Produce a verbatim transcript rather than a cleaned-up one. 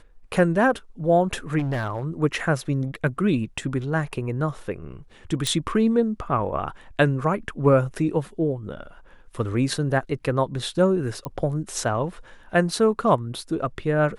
Can that want renown which has been agreed to be lacking in nothing, to be supreme in power, and right worthy of honour, for the reason that it cannot bestow this upon itself, and so comes to appear